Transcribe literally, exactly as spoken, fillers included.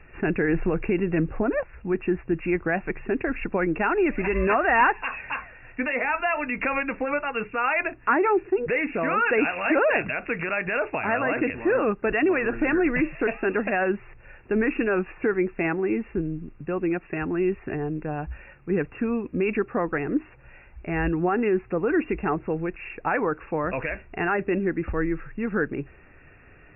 Center is located in Plymouth, which is the geographic center of Sheboygan County, if you didn't know that. Do they have that when you come into Plymouth on the side? I don't think they so. Should. They I like should. That. That's a good identifier. I, I like, like it, it too. But anyway, the Family Resource Center has the mission of serving families and building up families, and uh, we have two major programs. And one is the Literacy Council, which I work for. Okay. And I've been here before. You've you've heard me.